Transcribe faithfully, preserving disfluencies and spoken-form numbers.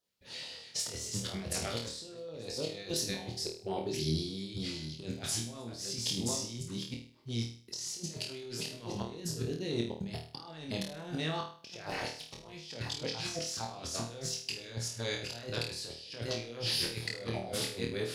C'était si dramatique ça. Est-ce que c'est bon? C'est bon. Puis il y a une partie de moi aussi qui dit c'est la curiosité morbide est bon. Mais en même temps, mais à ce point choqué, je pense que peut-être ce choc-là, je fais comme